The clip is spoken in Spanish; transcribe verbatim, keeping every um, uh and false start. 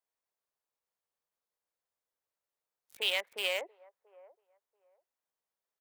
Sí, así es.